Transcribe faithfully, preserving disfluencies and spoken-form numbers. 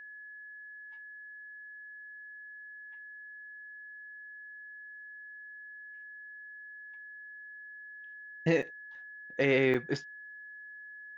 Eh, eh, es-